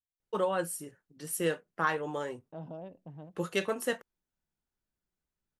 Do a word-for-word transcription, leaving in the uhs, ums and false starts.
neurose de ser pai ou mãe. Aham, aham. Porque quando você